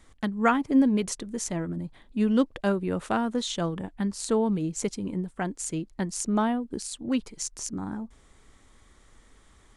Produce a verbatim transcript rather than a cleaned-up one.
and right in the midst of the ceremony you looked over your father's shoulder and saw me sitting in the front seat and smiled the sweetest smile.